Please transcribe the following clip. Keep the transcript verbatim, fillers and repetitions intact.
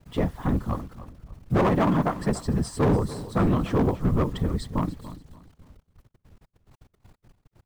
Jeff Hancock. Though I don't have access to the source, so I'm not sure what provoked her response.